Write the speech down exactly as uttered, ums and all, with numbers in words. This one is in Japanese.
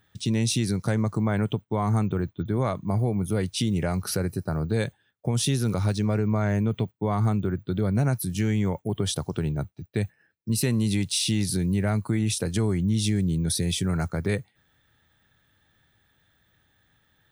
いちねんシーズン開幕前のトップひゃくでは、マホームズはいちいにランクされてたので、今シーズンが始まる前のトップひゃくではななつ順位を落としたことになってて、にせんにじゅういちシーズンにランク入りした上位にじゅうにんの選手の中で、